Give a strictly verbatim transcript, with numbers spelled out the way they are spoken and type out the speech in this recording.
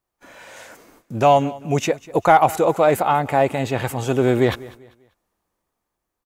Dan moet je elkaar af en toe ook wel even aankijken en zeggen van zullen we weer